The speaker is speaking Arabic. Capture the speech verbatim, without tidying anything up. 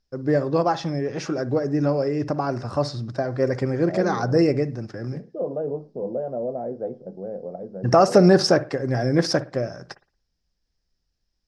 بياخدوها بقى عشان يعيشوا الاجواء دي، اللي هو ايه تبع التخصص بتاعه كده، لكن غير كده ايوه. عاديه جدا، فاهمني؟ بص والله، بص والله انا ولا عايز اعيش اجواء ولا عايز اعيش انت اصلا جو. نفسك يعني نفسك